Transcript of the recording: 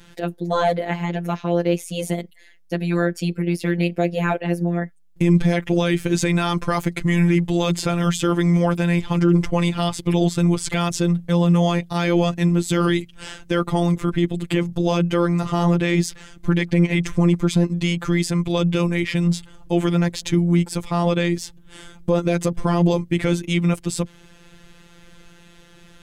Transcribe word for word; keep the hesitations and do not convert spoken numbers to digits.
of blood ahead of the holiday season. W R T producer Nate Buggy-Houghton has more. Impact Life is a nonprofit community blood center serving more than eight hundred twenty hospitals in Wisconsin, Illinois, Iowa, and Missouri. They're calling for people to give blood during the holidays, predicting a twenty percent decrease in blood donations over the next two weeks of holidays. But that's a problem because even if the supply